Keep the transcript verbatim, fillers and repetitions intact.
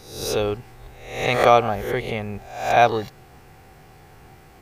So thank God my freaking tablet